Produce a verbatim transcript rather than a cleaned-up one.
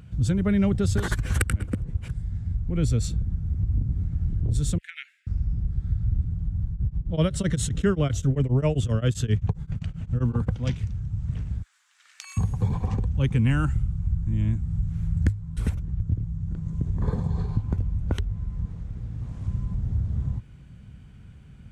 Does anybody know what this is? What is this? Is this some kind of... Oh, that's like a secure latch to where the rails are, I see. Or like... Like in there. Yeah.